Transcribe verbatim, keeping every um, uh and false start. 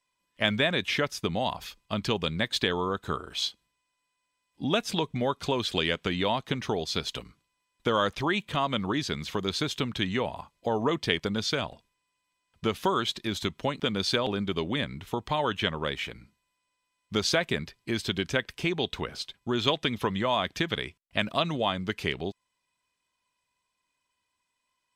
and then it shuts them off until the next error occurs. Let's look more closely at the yaw control system. There are three common reasons for the system to yaw or rotate the nacelle. The first is to point the nacelle into the wind for power generation. The second is to detect cable twist resulting from yaw activity and unwind the cable.